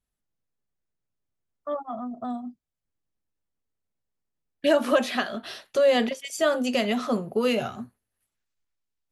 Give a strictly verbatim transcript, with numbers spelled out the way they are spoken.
嗯嗯嗯，要破产了。对呀，这些相机感觉很贵啊。